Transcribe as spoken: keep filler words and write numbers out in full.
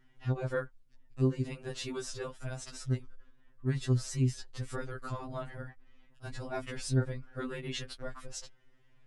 However, believing that she was still fast asleep, Rachel ceased to further call on her until after serving her ladyship's breakfast.